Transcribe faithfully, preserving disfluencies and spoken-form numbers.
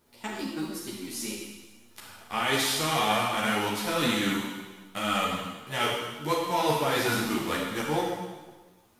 How many books did you see? I saw, and I will tell you, um, now, what qualifies as a book? Like nipple?